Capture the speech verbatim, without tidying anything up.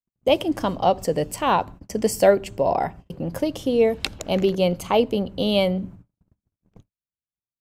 they can come up to the top to the search bar. You can click here and begin typing in